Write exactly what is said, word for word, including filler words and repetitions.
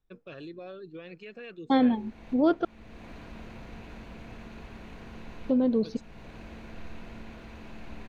पहली बार ज्वाइन किया था या हाँ दूसरी बार? मैम, वो तो तो मैं दूसरी। अच्छा।